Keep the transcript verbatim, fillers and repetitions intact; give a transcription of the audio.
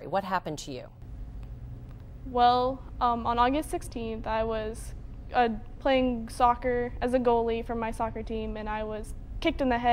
What happened to you? Well, um, on August sixteenth, I was uh, playing soccer as a goalie for my soccer team, and I was kicked in the head.